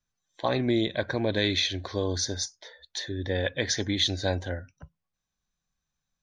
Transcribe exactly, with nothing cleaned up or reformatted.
Find me accommodation closest to the exhibition centre.